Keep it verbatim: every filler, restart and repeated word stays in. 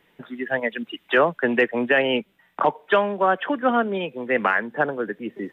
지지상에 좀 짙죠. 근데 굉장히 걱정과 초조함이 굉장히 많다는 걸 느낄 수 있어요.